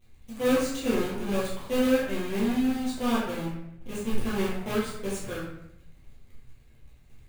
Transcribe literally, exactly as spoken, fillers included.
Verse two, the most clear and luminous godly, is becoming hoarse whisper.